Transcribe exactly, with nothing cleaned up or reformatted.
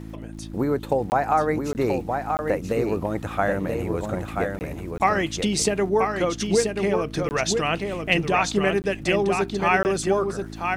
We were told by R H D we that they were going to hire him and he was going to hire him and he was R H D sent a work coach with Caleb to the restaurant and documented that Dill was a tireless worker.